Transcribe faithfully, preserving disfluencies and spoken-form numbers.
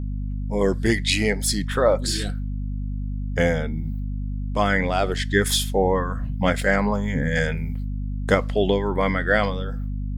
or big G M C trucks. Yeah. And buying lavish gifts for my family, and got pulled over by my grandmother